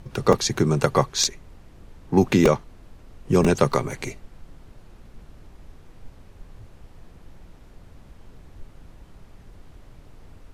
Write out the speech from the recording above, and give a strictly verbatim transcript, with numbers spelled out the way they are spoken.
kaksikymmentäkaksi. Lukija Jone Takamäki.